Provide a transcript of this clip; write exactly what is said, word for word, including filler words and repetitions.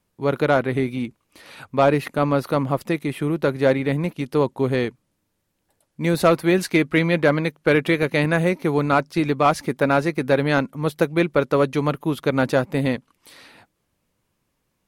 برقرار رہے گی۔ بارش کم از کم ہفتے کے شروع تک جاری رہنے کی توقع ہے۔ نیو ساؤتھ ویلز کے پریمیئر ڈومینک پیریٹرے کا کہنا ہے کہ وہ ناطچی لباس کے تنازع کے درمیان مستقبل پر توجہ مرکوز کرنا چاہتے ہیں۔